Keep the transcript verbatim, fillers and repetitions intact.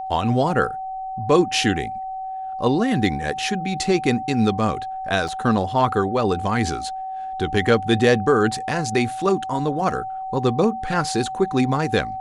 On water, boat shooting. A landing net should be taken in the boat, as Colonel Hawker well advises, to pick up the dead birds as they float on the water while the boat passes quickly by them.